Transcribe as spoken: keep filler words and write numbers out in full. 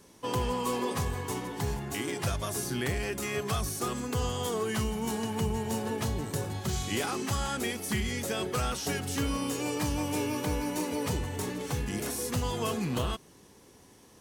И до последнего со мною я маме тихо прошепчу. Я снова мама.